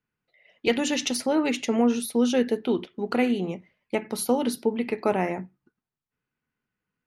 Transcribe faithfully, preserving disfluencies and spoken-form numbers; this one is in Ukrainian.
Я дуже щасливий, що можу служити тут, в Україні, як посол Республіки Корея.